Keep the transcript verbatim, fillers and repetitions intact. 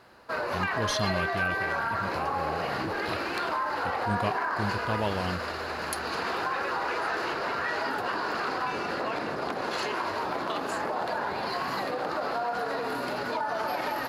en nyt voi sanoa, että jälkeenpäin mitä ollaan, mutta että kuinka, kuinka tavallaan